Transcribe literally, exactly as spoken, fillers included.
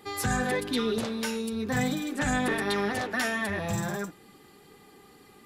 छड्किँदै जाँदा